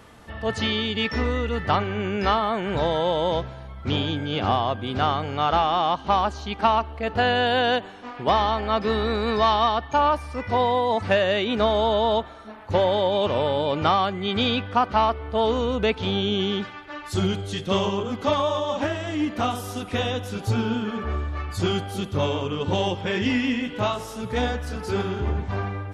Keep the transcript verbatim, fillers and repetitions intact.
とちり来る弾丸を身に浴びながら橋かけて、我が軍は助公平の頃何に語っとうべき。土取る公平助けつつ、土取る歩兵助けつつ、